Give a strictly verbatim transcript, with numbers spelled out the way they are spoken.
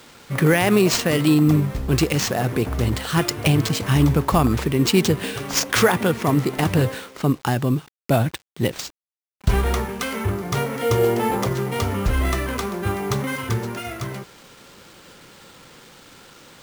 Grammys verliehen und die S W R Big Band hat endlich einen bekommen für den Titel Scrapple from the Apple vom Album Bird Lives.